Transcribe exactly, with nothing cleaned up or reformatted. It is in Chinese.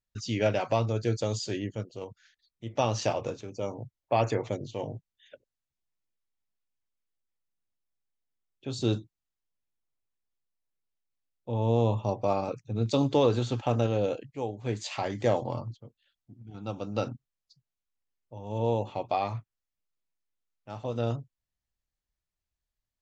几个两磅多就蒸十一分钟，一磅小的就蒸八九分钟，就是哦，好吧，可能蒸多了就是怕那个肉会柴掉嘛，就没有那么嫩。哦，好吧，然后呢？